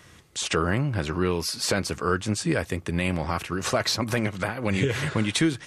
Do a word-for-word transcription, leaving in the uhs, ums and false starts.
stirring, has a real sense of urgency. I think the name will have to reflect something of that when you yeah. when you choose.